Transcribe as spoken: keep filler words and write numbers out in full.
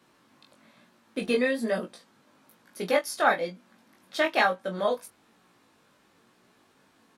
Beginner's note. To get started, check out the multi